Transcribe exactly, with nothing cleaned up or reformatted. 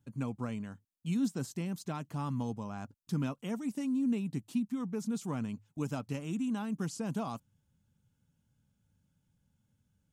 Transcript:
No-brainer. Use the Stamps dot com mobile app to mail everything you need to keep your business running with up to eighty-nine percent off